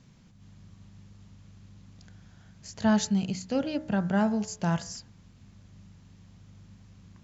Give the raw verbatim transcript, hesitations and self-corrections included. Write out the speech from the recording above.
страшные истории про бравл старс